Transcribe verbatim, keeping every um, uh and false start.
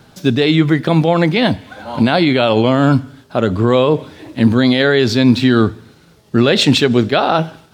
the day you become born again. And now you got to learn how to grow and bring areas into your relationship with God